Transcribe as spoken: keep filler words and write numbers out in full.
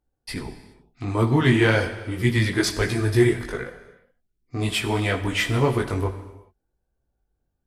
сил. Могу ли я видеть господина директора? Ничего необычного в этом вопросе.